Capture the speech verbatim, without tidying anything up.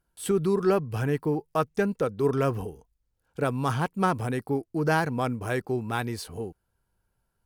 सुदुर्लभ भनेको अत्यन्त दुर्लभ हो र महात्मा भनेको उदार मन भएको मानिस हो।